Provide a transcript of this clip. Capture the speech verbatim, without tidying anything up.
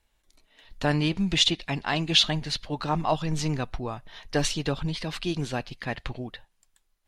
Daneben besteht ein eingeschränktes Programm auch in Singapur, das jedoch nicht auf Gegenseitigkeit beruht.